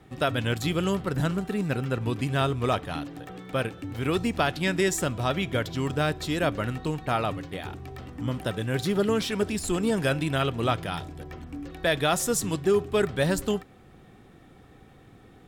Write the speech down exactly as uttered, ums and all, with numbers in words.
ਮਮਤਾ ਬੈਨਰਜੀ ਵੱਲੋਂ ਪ੍ਰਧਾਨ ਮੰਤਰੀ ਨਰਿੰਦਰ ਮੋਦੀ ਨਾਲ ਮੁਲਾਕਾਤ, ਪਰ ਵਿਰੋਧੀ ਪਾਰਟੀਆਂ ਦੇ ਸੰਭਾਵੀ ਗੱਠਜੋੜ ਦਾ ਚਿਹਰਾ ਬਣਨ ਤੋਂ ਟਾਲਾ ਵੱਟਿਆ। ਮਮਤਾ ਬੈਨਰਜੀ ਵੱਲੋਂ ਸ਼੍ਰੀਮਤੀ ਸੋਨੀਆ ਗਾਂਧੀ ਨਾਲ ਮੁਲਾਕਾਤ, ਪੈਗਾਸਸ ਮੁੱਦੇ ਉੱਪਰ ਬਹਿਸ ਤੋਂ